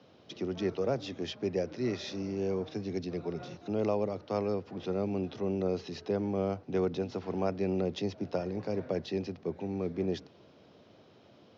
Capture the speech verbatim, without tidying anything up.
chirurgie toracică și pediatrie și obstetrică ginecologie. Noi la ora actuală funcționăm într-un sistem de urgență format din cinci spitale în care pacienții, după cum bine știți,